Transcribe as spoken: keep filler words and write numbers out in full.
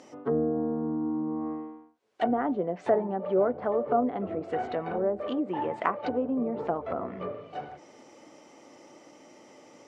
Imagine if setting up your telephone entry system were as easy as activating your cell phone.